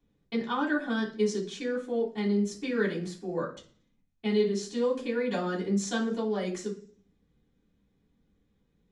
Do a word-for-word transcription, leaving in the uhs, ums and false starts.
An otter hunt is a cheerful and inspiriting sport, and it is still carried on in some of the lakes of